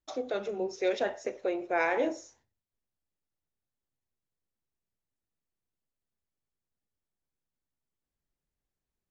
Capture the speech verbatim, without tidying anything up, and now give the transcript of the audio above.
Então, de museu, já que você foi em várias.